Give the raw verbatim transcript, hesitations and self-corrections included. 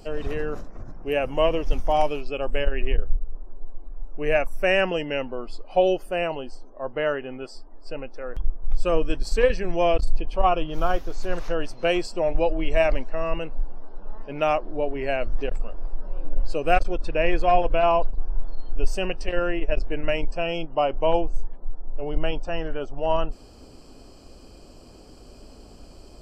buried here. We have mothers and fathers that are buried here. We have family members, whole families are buried in this cemetery. So the decision was to try to unite the cemeteries based on what we have in common and not what we have different. So that's what today is all about. The cemetery has been maintained by both, and we maintain it as one.